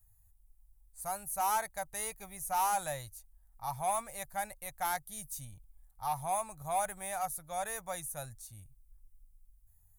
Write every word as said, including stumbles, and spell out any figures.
संसार कतेक विशाल अछि आ हम एखन एकाकी छी, आ हम घरमे असगरे बैसल छी।